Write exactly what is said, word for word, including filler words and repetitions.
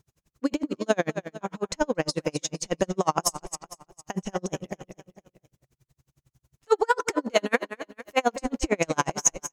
We didn't learn our hotel reservations had been lost until later. The welcome dinner failed to materialize,